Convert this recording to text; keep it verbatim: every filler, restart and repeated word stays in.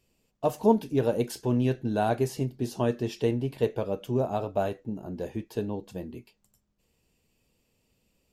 Aufgrund ihrer exponierten Lage sind bis heute ständig Reparaturarbeiten an der Hütte notwendig.